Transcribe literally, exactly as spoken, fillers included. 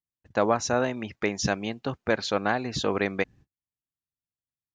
Está basada en mis pensamientos personales sobre envejecer.